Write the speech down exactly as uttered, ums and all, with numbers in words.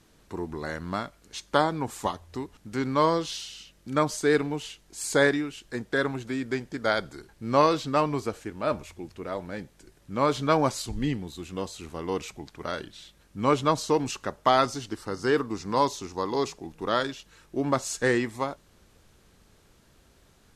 problema está no facto de nós não sermos sérios em termos de identidade. Nós não nos afirmamos culturalmente. Nós não assumimos os nossos valores culturais. Nós não somos capazes de fazer dos nossos valores culturais uma seiva